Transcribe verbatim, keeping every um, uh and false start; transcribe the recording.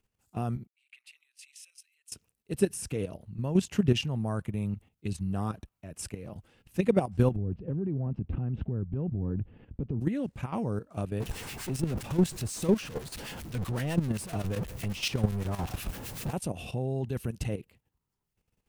Um, he continues, he says it's, it's at scale. Most traditional marketing is not at scale. Think about billboards. Everybody wants a Times Square billboard, but the real power of it is in the post to socials, the grandness of it and showing it off. That's a whole different take.